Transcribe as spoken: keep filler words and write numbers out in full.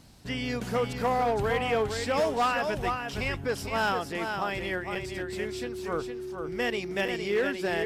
D U Coach Carl radio show live at the Campus Lounge, a pioneer institution for many, many years.